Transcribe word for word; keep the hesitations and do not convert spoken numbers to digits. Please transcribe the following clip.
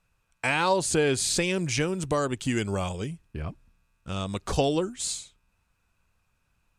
Al says Sam Jones Barbecue in Raleigh. Yep. Uh, McCullers.